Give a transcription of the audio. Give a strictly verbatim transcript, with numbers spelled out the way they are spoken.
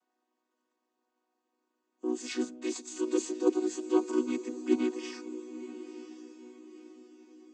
Он сейчас бесит сюда-сюда, туда-сюда, прыгает и бегает еще.